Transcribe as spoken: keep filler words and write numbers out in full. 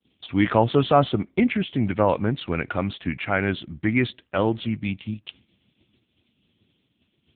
This week also saw some interesting developments when it comes to China's biggest L G B T